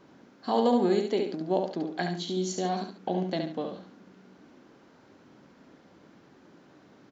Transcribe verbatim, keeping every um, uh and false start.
How long will it take to walk to Ang Chee Sia Ong Temple?